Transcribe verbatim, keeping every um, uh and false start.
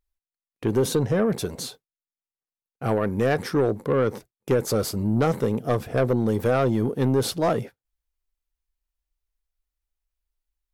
to this inheritance. Our natural birth gets us nothing of heavenly value in this life.